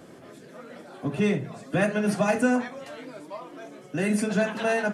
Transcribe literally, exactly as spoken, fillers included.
Okay, Batman ist weiter. Ladies and Gentlemen.